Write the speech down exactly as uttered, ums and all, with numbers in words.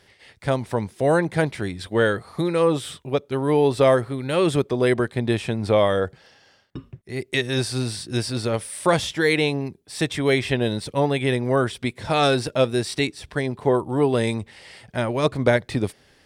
come from foreign countries where who knows what the rules are, who knows what the labor conditions are. It, it, this is this is a frustrating situation, and it's only getting worse because of the state Supreme Court ruling. Uh, welcome back to the